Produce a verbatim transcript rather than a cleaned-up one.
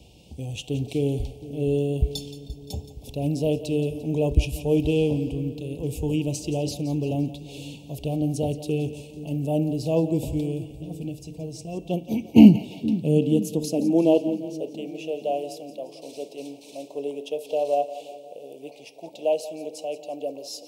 Ja, ich denke, äh, auf der einen Seite unglaubliche Freude und, und äh, Euphorie, was die Leistung anbelangt. Auf der anderen Seite ein weinendes Auge für, ja, für den F C Kaiserslautern, äh, die jetzt doch seit Monaten, seitdem Michael da ist und auch schon seitdem mein Kollege Jeff da war, äh, wirklich gute Leistungen gezeigt haben. Die haben das